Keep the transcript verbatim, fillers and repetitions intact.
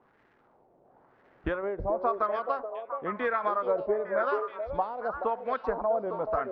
ఇరవై ఏడు సంవత్సరాల తర్వాత ఎన్టీ రామారావు గారి పేరు మీద స్మారక స్తూపం చిహ్నం నిర్మిస్తాడు.